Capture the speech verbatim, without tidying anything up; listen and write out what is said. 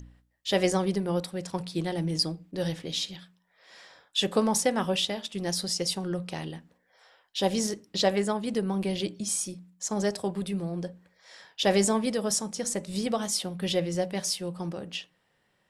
J'avais envie de me retrouver tranquille à la maison, de réfléchir. Je commençais ma recherche d'une association locale. J'avais, j'avais envie de m'engager ici, sans être au bout du monde. J'avais envie de ressentir cette vibration que j'avais aperçue au Cambodge.